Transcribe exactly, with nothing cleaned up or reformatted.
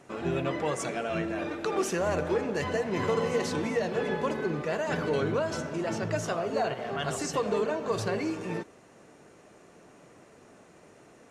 Boludo, no puedo sacar a bailar. ¿Cómo se va a dar cuenta? Está el mejor día de su vida, no le importa un carajo. Y vas y la sacás a bailar. Hacés fondo blanco, salí y...